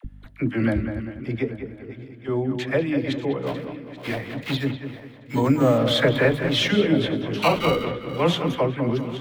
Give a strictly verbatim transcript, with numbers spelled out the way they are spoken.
vil man ikke jo utallige historier om. Ja, disse måneder Sadat i Syrien, som kontrol og voldsomt folkelig modstand.